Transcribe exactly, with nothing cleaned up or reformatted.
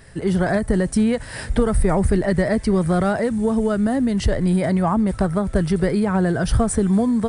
الإجراءات التي ترفع في الأداءات والضرائب، وهو ما من شأنه أن يعمق الضغط الجبائي على الأشخاص المنضبطين